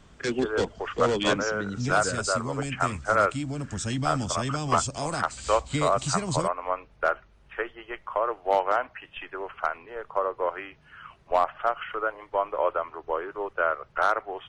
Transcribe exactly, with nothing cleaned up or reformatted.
Qué gusto, todo bien. Gracias, igualmente. Aquí, bueno, pues ahí vamos, ahí vamos. Ahora, que quisiéramos saber... یک کار واقعا پیچیده و فنی کاراگاهی موفق شدن این باند آدمربایی رو در غرب و